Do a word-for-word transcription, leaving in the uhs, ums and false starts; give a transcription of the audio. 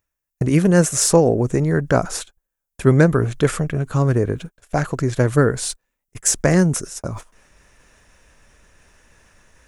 And even as the soul within your dust, through members different and accommodated, faculties diverse, expands itself,